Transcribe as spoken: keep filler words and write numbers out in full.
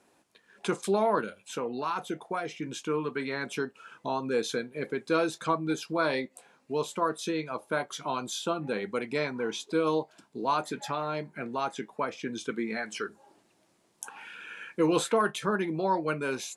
to Florida. So lots of questions still to be answered on this. And if it does come this way, we'll start seeing effects on Sunday. But again, there's still lots of time and lots of questions to be answered. It will start turning more when the